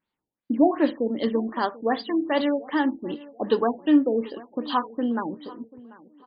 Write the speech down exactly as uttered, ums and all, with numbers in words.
Waterston is in southwestern Frederick County at the western base of Catoctin Mountain.